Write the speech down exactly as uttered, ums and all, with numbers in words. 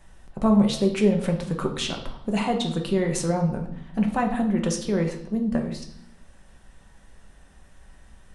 upon which they drew in front of the cook's shop, with a hedge of the curious around them, and five hundred as curious at the windows.